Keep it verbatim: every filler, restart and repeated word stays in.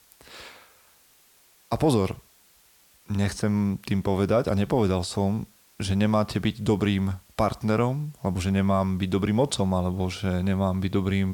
A pozor, nechcem tým povedať a nepovedal som, že nemáte byť dobrým partnerom, alebo že nemám byť dobrým otcom, alebo že nemám byť dobrým